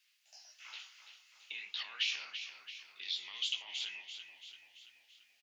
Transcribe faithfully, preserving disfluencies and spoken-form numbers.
In Tarsha is most often